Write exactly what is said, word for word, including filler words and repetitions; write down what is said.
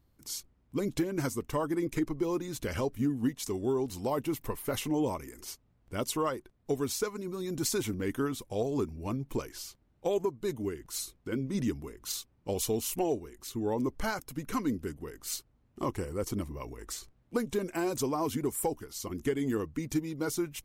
LinkedIn has the targeting capabilities to help you reach the world's largest professional audience. That's right. Over seventy million decision makers all in one place. All the big wigs, then medium wigs. Also small wigs who are on the path to becoming big wigs. Okay, that's enough about wigs. LinkedIn Ads allows you to focus on getting your B two B message